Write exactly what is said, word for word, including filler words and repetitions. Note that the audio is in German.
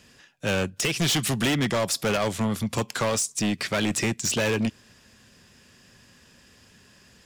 Äh, technische Probleme gab es bei der Aufnahme vom Podcast. Die Qualität ist leider nicht